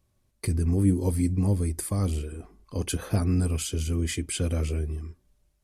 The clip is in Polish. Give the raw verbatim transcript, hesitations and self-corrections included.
Kiedy mówił o widmowej twarzy, oczy Hanny rozszerzyły się przerażeniem.